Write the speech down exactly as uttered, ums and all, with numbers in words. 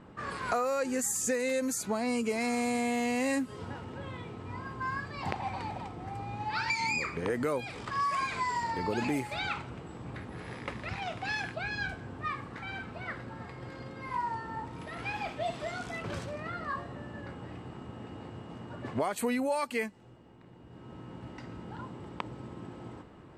Oh, you see me swinging. There you go. There go the beef. Watch where you walking.